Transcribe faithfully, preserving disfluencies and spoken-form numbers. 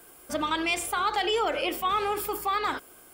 ज़मान में साथ अली और इरफान और फुफाना